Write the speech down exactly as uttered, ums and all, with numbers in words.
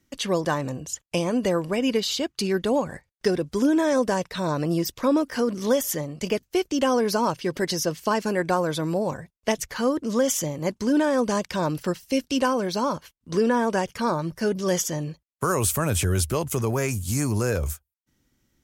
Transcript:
natural diamonds, and they're ready to ship to your door. Go to Blue Nile dot com and use promo code LISTEN to get fifty dollars off your purchase of five hundred dollars or more. That's code LISTEN at Blue Nile dot com for fifty dollars off. Blue Nile dot com, code LISTEN. Burrow's furniture is built for the way you live.